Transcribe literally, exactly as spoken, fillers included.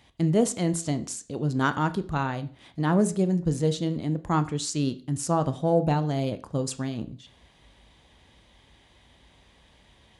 In this instance, it was not occupied, and I was given the position in the prompter's seat and saw the whole ballet at close range.